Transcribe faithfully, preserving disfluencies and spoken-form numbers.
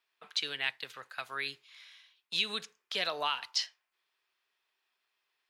to an active recovery, you would get a lot.